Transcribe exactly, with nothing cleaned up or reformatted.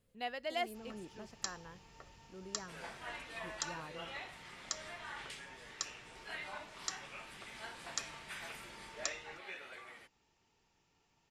Nevertheless พรุ่งนี้มันวันหยุดราชการนะรู้หรือยังหยุดยาวด้วย